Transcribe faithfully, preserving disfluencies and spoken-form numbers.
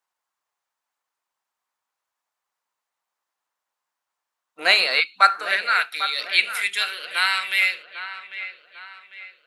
नहीं, एक बात तो है ना कि इन फ्यूचर ना हमें